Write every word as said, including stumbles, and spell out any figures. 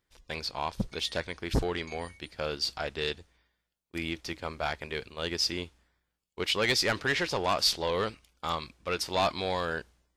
things off. There's technically forty more because I did leave to come back and do it in Legacy, which Legacy, I'm pretty sure it's a lot slower, um, but it's a lot more